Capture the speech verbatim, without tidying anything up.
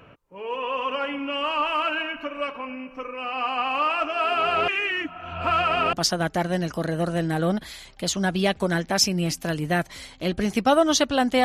Pasada tarde en el corredor del Nalón, que es una vía con alta siniestralidad. El Principado no se plantea